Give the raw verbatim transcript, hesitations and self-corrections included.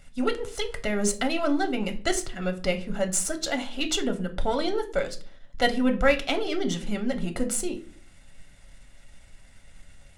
You wouldn't think there was anyone living at this time of day who had such a hatred of Napoleon the First that he would break any image of him that he could see.